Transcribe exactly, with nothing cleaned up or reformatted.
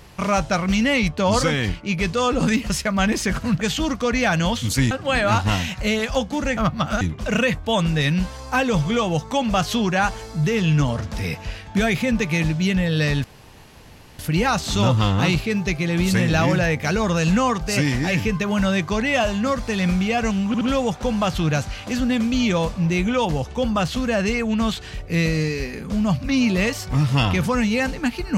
Terminator, sí. Y que todos los días se amanece con surcoreanos, sí. La nueva, eh, ocurre que sí. responden a los globos con basura del norte. Pero hay gente que viene el, el friazo, ajá. Hay gente que le viene sí. la ola de calor del norte, sí. Hay gente, bueno, de Corea del Norte le enviaron globos con basuras. Es un envío de globos con basura de unos, eh, unos miles, ajá. Que fueron llegando. Imaginen